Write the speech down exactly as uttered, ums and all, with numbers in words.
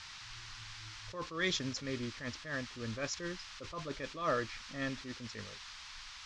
Corporations may be transparent to investors, the public at large, and to consumers.